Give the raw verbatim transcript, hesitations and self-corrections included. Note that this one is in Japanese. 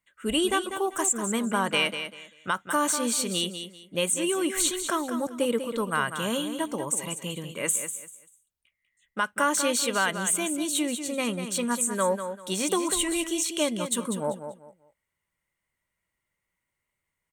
フリーダムコーカスのメンバーでマッカーシー氏に根強い不信感を持っていることが原因だとされているんです。マッカーシー氏はにせんにじゅういちねんいちがつの議事堂襲撃事件の直後、